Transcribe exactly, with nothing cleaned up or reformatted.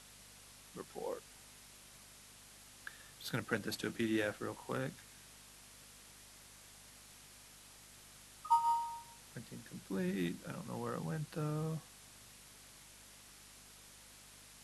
report. I'm just going to print this to a P D F real quick. Printing complete. I don't know where it went though.